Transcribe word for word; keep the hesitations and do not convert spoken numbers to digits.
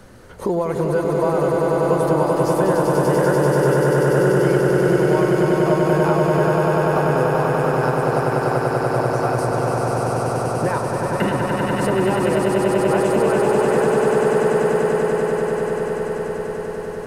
Cool water comes out the bottom. Most of all, the fans are there. The water comes up and out. Now, so we have